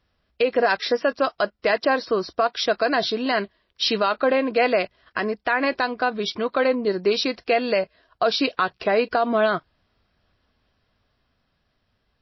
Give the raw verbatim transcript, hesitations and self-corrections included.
एक राक्षसाचो अत्याचार सोंसपाक शकनाशिल्ल्यान शिवाकडेन गेले आनी ताणें तांकां विष्णूकडेन निर्देशीत केल्ले अशी आख्यायिका म्हळां.